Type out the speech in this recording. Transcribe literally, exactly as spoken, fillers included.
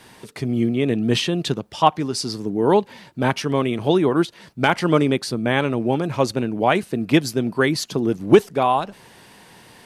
of communion and mission to the populaces of the world, matrimony and holy orders. Matrimony makes a man and a woman, husband and wife, and gives them grace to live with God